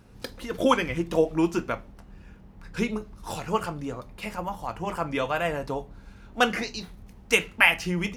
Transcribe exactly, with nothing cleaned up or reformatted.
พี่จะพูดยังไงให้โจ๊กรู้สึกแบบเฮ้ยมึงขอโทษคำเดียวแค่คำว่าขอโทษคำเดียวก็ได้นะโจ๊กมันคืออีกเจ็ดแปดชีวิต